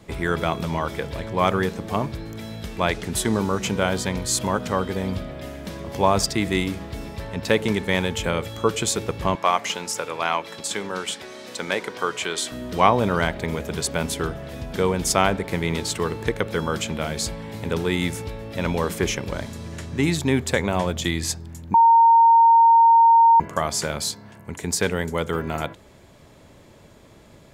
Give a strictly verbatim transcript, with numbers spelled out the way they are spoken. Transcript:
hear about in the market, like lottery at the pump, like consumer merchandising, smart targeting, Applause T V, and taking advantage of purchase at the pump options that allow consumers to make a purchase while interacting with the dispenser, go inside the convenience store to pick up their merchandise, and to leave in a more efficient way. These new technologies process when considering whether or not